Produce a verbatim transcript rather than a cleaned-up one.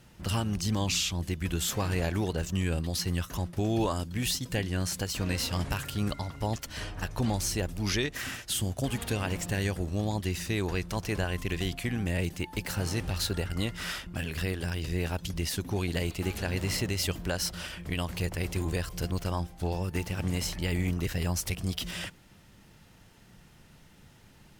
Drame dimanche en début de soirée à Lourdes, avenue Monseigneur Campo. Un bus italien stationné sur un parking en pente a commencé à bouger. Son conducteur à l'extérieur au moment des faits aurait tenté d'arrêter le véhicule mais a été écrasé par ce dernier. Malgré l'arrivée rapide des secours, il a été déclaré décédé sur place. Une enquête a été ouverte notamment pour déterminer s'il y a eu une défaillance technique.